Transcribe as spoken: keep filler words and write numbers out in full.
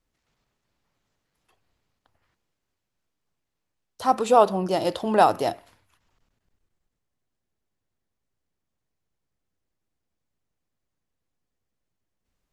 它不需要通电，也通不了电。